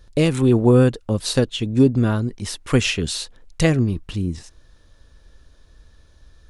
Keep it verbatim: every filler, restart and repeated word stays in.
Every word of such a good man is precious. Tell me, please.